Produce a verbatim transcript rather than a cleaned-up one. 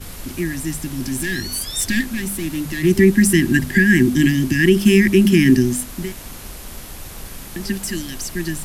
Irresistible desserts. Start by saving thirty-three percent with Prime on all body care and candles. Then a bunch of tulips for just